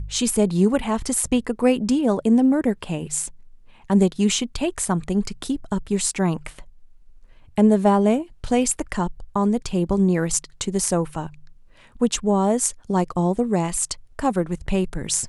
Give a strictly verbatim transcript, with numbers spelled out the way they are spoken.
She said you would have to speak a great deal in the murder case, and that you should take something to keep up your strength. And the valet placed the cup on the table nearest to the sofa, which was, like all the rest, covered with papers.